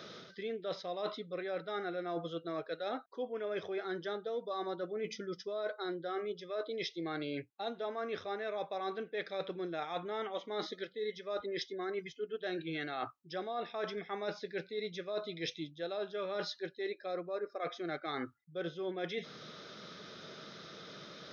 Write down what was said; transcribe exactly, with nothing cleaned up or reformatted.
ترین دەسەڵاتی بڕیاردانە لە ناوبژوردنەوەکەدا کۆبوونەوەی خۆی ئەنجامدا و بە ئامادەبوونی چل و چوار ئەندامی جڤاتی نیشتیمانی. ئەندامانی خانەی ڕاپەڕاندن پێک هاتبوون لە عەدنان عوسمان سکرتێری جڤاتی نیشتیمانی بیست و دوو دەنگی هێنا، جەمال حاجی محەممەد سکرتێری جڤاتی گشتی، جەلال جەوهەر سکرتێری کاروبار و فراکسیۆنەکان، بەرزۆ مەجید